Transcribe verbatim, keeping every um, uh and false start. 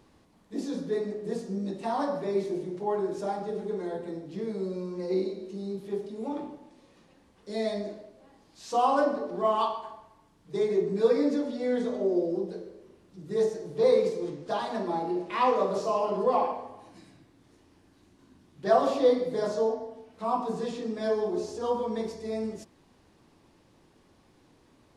This has been, this metallic vase was reported in Scientific American June eighteen fifty-one. In solid rock, dated millions of years old, this vase was dynamited out of a solid rock. Bell-shaped vessel, composition metal with silver mixed in.